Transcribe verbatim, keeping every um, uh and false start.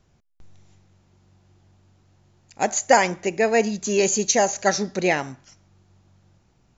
отстань ты говорите я сейчас скажу прям